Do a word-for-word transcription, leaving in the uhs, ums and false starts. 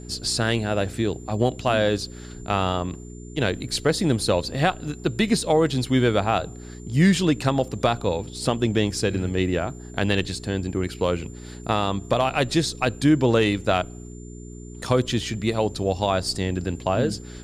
saying how they feel. I want players, um, you know, expressing themselves. How, the biggest origins we've ever had usually come off the back of something being said in the media, and then it just turns into an explosion. Um, but I, I just, I do believe that coaches should be held to a higher standard than players.